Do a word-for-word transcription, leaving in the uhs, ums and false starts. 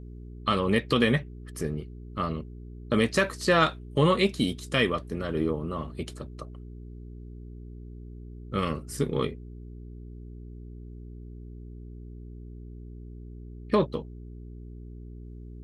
あの、ネットでね、普通に。あの、めちゃくちゃ、この駅行きたいわってなるような駅だった。うん、すごい。京都。